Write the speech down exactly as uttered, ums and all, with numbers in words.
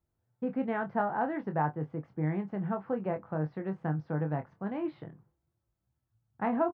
He could now tell others about this experience and hopefully get closer to some sort of explanation. I hope